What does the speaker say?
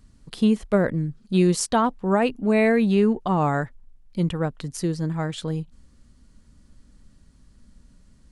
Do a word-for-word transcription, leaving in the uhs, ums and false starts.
Keith Burton, you stop right where you are, interrupted Susan harshly.